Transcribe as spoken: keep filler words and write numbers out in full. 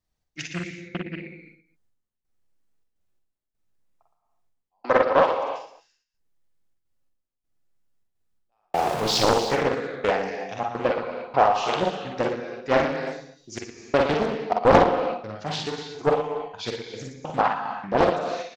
عمرك رحت؟ بص هو الفكرة يعني أنا هقول لك هشرح لك أنت لما تعمل زي كده عبارة ما ينفعش تروح عشان لازم تروح مع بلد